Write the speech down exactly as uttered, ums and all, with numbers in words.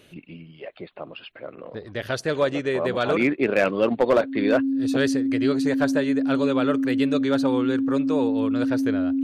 y, y aquí estamos esperando. ¿Dejaste algo allí de, de valor? Ir y reanudar un poco la actividad. Eso es, que digo que si dejaste allí algo de valor creyendo que ibas a volver pronto o no dejaste nada.